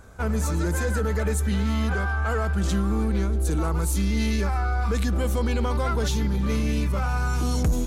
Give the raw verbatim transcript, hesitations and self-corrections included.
And me see you say say me got the speed up. I rap with Junior till I'ma see ya. Make you pray for me, no man gon' question me leave her.